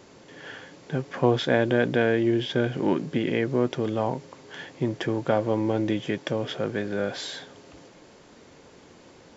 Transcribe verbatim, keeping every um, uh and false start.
The post added that users would be able to log into government digital services